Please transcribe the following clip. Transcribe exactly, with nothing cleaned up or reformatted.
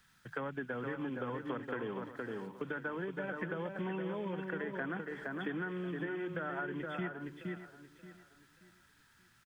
کله د دورې من دعوت ورکړې ورکړې خو د دورې داسې دعوت من نو ورکړې کنه چې نن د ارمی چیف